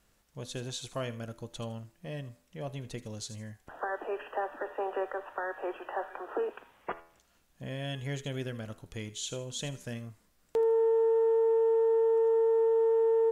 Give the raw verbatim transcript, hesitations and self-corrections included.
What's this? This is probably a medical tone, and you all need to take a listen here. Fire page test for Saint Jacobs. Fire page test complete. And here's going to be their medical page. So same thing.